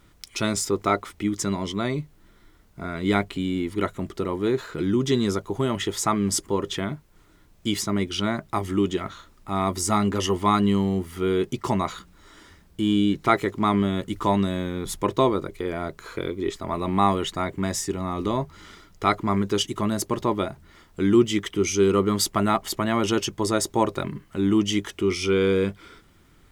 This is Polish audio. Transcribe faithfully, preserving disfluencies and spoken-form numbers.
często tak w piłce nożnej, jak i w grach komputerowych, ludzie nie zakochują się w samym sporcie i w samej grze, a w ludziach, a w zaangażowaniu, w ikonach. I tak jak mamy ikony sportowe, takie jak gdzieś tam Adam Małysz, tak, Messi, Ronaldo, tak mamy też ikony sportowe. Ludzi, którzy robią wspania- wspaniałe rzeczy poza sportem. Ludzi, którzy